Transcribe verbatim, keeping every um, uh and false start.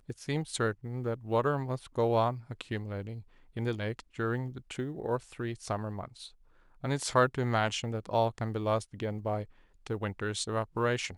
It seems certain that water must go on accumulating in the lake during the two or three summer months, and it's hard to imagine that all can be lost again by the winter's evaporation.